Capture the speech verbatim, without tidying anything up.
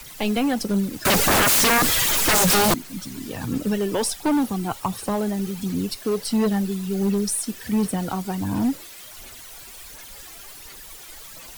En ik denk dat er een die um, willen loskomen van de afvallen en die dieetcultuur en die yo-yo-cyclus en af en aan.